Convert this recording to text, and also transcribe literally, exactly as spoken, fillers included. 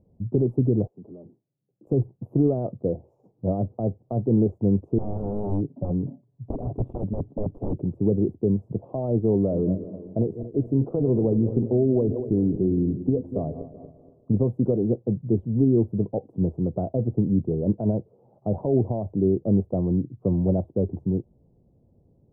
but it's a good lesson to learn. So throughout this, you know, I've, I've, I've been listening to um, the attitude you've taken to whether it's been sort of highs or lows, and, and it's, it's incredible the way you can always see the, the upside. You've obviously got, you've got this real sort of optimism about everything you do, and, and I, I wholeheartedly understand when you, from when I've spoken to